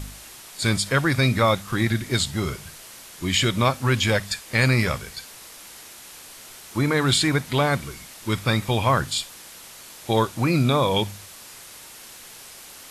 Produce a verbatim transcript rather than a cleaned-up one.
Since everything God created is good, we should not reject any of it. We may receive it gladly, with thankful hearts, for we know